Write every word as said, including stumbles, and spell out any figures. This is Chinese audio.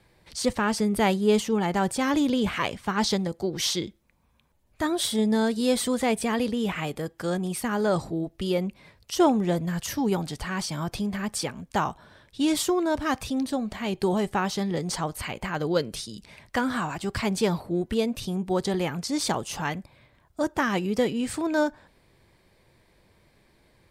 是发生在耶稣来到加利利海发生的故事。当时呢，耶稣在加利利海的格尼撒勒湖边，众人啊簇拥着他，想要听他讲道。耶稣呢怕听众太多会发生人潮踩踏的问题，刚好啊就看见湖边停泊着两只小船，而打鱼的渔夫呢